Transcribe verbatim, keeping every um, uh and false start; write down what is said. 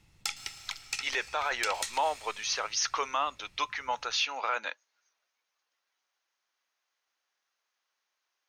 Il est par ailleurs membre du service commun de documentation rennais.